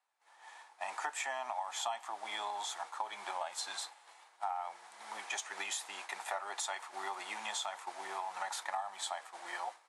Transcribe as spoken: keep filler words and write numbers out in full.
Encryption or cipher wheels or coding devices. Uh, we've just released the Confederate cipher wheel, the Union cipher wheel, the Mexican Army cipher wheel.